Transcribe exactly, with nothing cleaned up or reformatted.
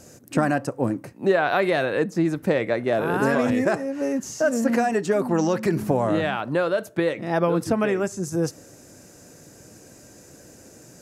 Try not to oink. Yeah, I get it. It's, he's a pig. I get it. It's I mean, it's, that's the kind of joke we're looking for. Yeah, no, that's big. Yeah, but those when somebody big. listens to this